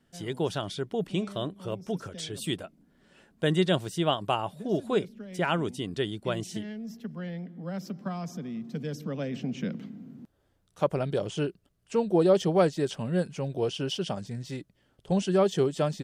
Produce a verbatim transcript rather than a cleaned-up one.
结构上是不平衡和不可持续的。本届政府希望把互惠加入进这一关系。卡普兰表示，中国要求外界承认中国是市场经济，同时要求将其